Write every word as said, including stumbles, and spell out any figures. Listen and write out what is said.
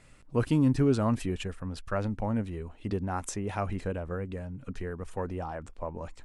Looking into his own future from his present point of view, he did not see how he could ever again appear before the eye of the public.